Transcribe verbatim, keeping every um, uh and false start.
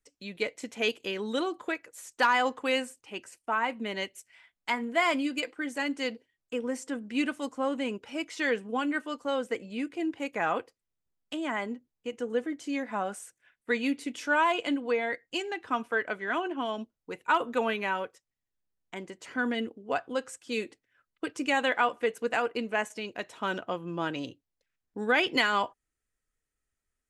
you get to take a little quick style quiz, takes five minutes, and then you get presented a list of beautiful clothing, pictures, wonderful clothes that you can pick out and get delivered to your house for you to try and wear in the comfort of your own home without going out, and determine what looks cute. Put together outfits without investing a ton of money. Right now,